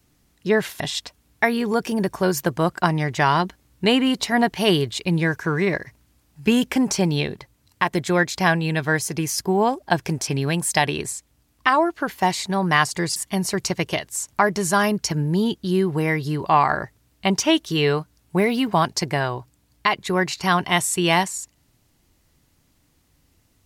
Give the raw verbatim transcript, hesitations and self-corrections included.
You're finished. Are you looking to close the book on your job? Maybe turn a page in your career? Be continued at the Georgetown University School of Continuing Studies. Our professional masters and certificates are designed to meet you where you are and take you where you want to go. At Georgetown S C S,